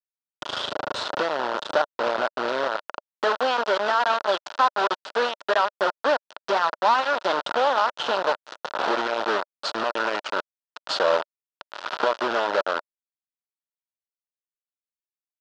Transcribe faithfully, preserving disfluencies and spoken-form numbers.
spinning something up in the air. The wind had not only toppled trees, but also ripped down wires and tore off shingles. What are you going to do? It's Mother Nature. So, what do we know about her?